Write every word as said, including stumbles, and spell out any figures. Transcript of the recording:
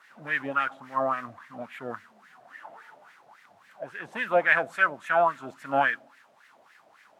maybe an oxymoron, I'm not sure. It, it seems like I had several challenges tonight.